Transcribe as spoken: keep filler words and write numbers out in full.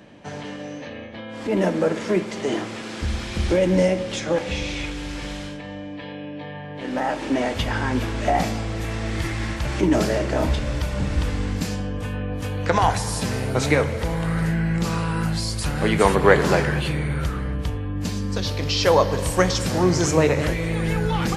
You're nothing but a freak to them. Redneck trash. They're laughing at you behind your back. You know that, don't you? Come on, let's go. Or you gonna regret it later. So she can show up with fresh bruises later.